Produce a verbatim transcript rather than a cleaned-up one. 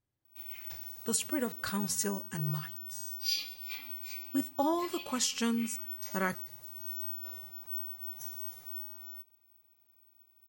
the spirit of counsel and might, with all the questions that are